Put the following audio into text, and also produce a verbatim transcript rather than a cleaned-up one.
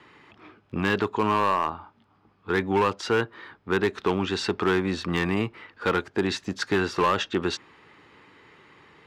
Nedokonalá regulace vede k tomu, že se projeví změny charakteristické zvláště ve